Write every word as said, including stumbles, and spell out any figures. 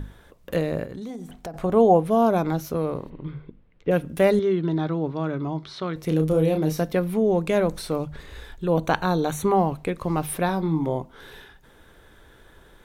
Eh, lita på råvaran. Alltså, jag väljer ju mina råvaror med omsorg till att börja med. Så att jag vågar också låta alla smaker komma fram. Och